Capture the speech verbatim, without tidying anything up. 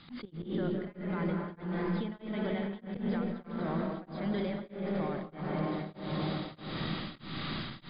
Seguito, Greg Valentine tiene regolarmente un giusto talk facendo leva sulle corde.